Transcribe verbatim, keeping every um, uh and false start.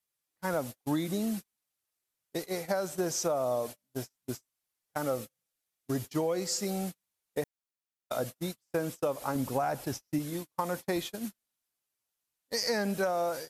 kind of greeting. It, it has this, uh, this this kind of rejoicing, it has a deep sense of "I'm glad to see you" connotation. And uh,